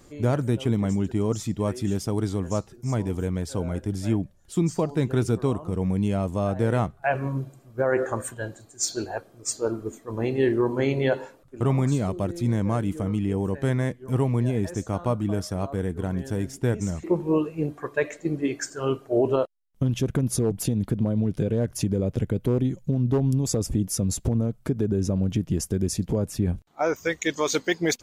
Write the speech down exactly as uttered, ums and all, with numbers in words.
Dar de cele mai multe ori situațiile s-au rezolvat mai devreme sau mai târziu. Sunt foarte încrezător că România va adera. România aparține marii familii europene, România este capabilă să apere granița externă. Încercând să obțin cât mai multe reacții de la trecători, un domn nu s-a sfiit să-mi spună cât de dezamăgit este de situație.